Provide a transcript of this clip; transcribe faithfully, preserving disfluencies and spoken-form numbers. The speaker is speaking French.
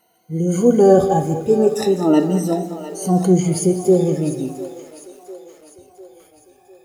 Le voleur avait pénétré dans la maison sans que j'eusse été réveillée.